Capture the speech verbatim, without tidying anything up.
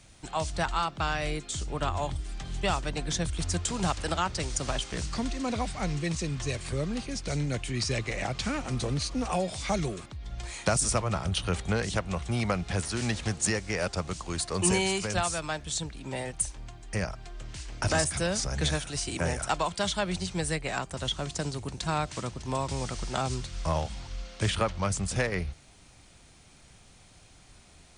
Auf der Arbeit oder auch, ja, wenn ihr geschäftlich zu tun habt, in Ratingen zum Beispiel? Kommt immer drauf an. Wenn es denn sehr förmlich ist, dann natürlich sehr geehrter. Ansonsten auch Hallo. Das ist aber eine Anschrift, ne? Ich habe noch nie jemanden persönlich mit sehr geehrter begrüßt. Und nee, selbst ich glaube, er meint bestimmt E-Mails. Ja. Ah, weißt du, sein, geschäftliche ja. E-Mails. Ja, ja. Aber auch da schreibe ich nicht mehr sehr geehrter. Da schreibe ich dann so guten Tag oder guten Morgen oder guten Abend. Auch. Ich schreibe meistens hey.